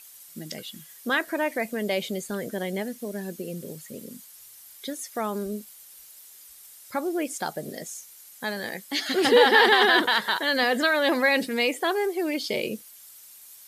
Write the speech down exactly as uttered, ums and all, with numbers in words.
recommendation? My product recommendation is something that I never thought I would be endorsing, just from probably stubbornness. I don't know. I don't know. It's not really on brand for me. Stubborn? Who is she?